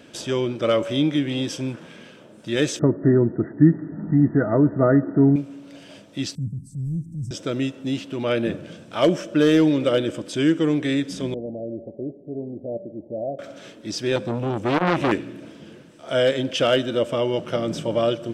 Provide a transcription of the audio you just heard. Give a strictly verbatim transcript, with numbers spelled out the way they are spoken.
darauf hingewiesen, die S V P unterstützt diese Ausweitung, ist es damit nicht um eine Aufblähung und eine Verzögerung geht, sondern um eine Verbesserung. Ich habe gesagt, es werden nur wenige äh, Entscheide der V O K ans Verwaltungs